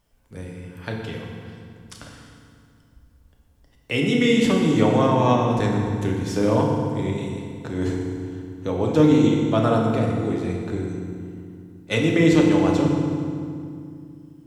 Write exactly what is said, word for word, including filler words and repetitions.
네, 할게요. 애니메이션이 영화화되는 것들도 있어요. 이, 그 원작이 만화라는 게 아니고 이제 그 애니메이션 영화죠.